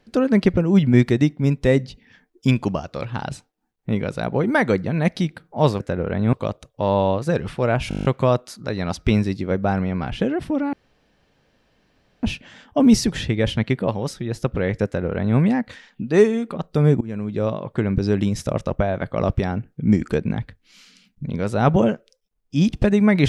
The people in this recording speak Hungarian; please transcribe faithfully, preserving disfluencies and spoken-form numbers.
Tulajdonképpen úgy működik, mint egy inkubátorház. Igazából, hogy megadja nekik azokat előrenyokat, az erőforrásokat, legyen az pénzügyi vagy bármilyen más erőforrás, ami szükséges nekik ahhoz, hogy ezt a projektet előre nyomják, de ők attól még ugyanúgy a, a különböző Lean Startup elvek alapján működnek. Igazából így pedig meg is